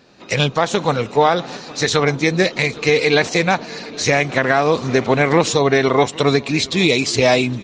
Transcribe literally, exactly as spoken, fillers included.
en el paso, con el cual se sobreentiende que en la escena se ha encargado de ponerlo sobre el rostro de Cristo y ahí se ha